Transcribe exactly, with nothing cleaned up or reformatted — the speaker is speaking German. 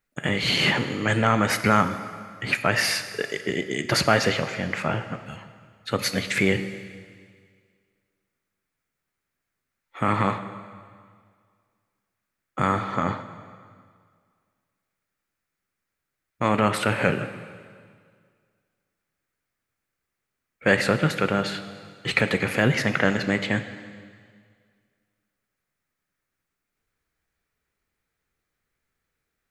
Ich, mein Name ist Lam. Ich weiß, äh, das weiß ich auf jeden Fall, aber sonst nicht viel. Aha, aha. Oder aus der Hölle. Vielleicht solltest du das. Ich könnte gefährlich sein, kleines Mädchen.